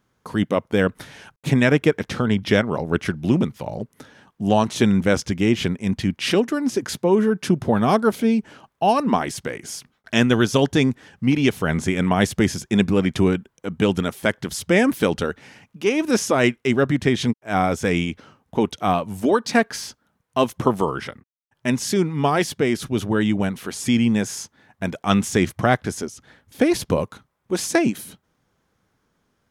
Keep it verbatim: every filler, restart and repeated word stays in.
creep up there. Connecticut Attorney General Richard Blumenthal launched an investigation into children's exposure to pornography on MySpace and the resulting media frenzy and MySpace's inability to uh, build an effective spam filter gave the site a reputation as a, quote, uh, vortex of perversion. And soon MySpace was where you went for seediness and unsafe practices. Facebook was safe.